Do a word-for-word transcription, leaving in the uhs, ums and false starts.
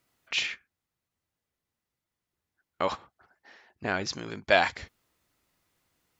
Oh, now he's moving back.